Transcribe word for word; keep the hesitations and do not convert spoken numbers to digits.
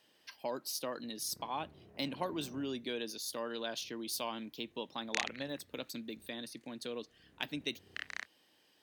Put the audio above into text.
Hart start in his spot. And Hart was really good as a starter last year. We saw him capable of playing a lot of minutes, put up some big fantasy point totals. I think that